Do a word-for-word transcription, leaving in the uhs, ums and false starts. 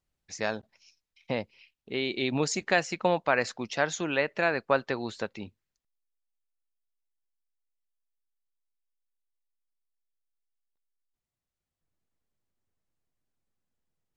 Especial. Y, y música así como para escuchar su letra, ¿de cuál te gusta a ti?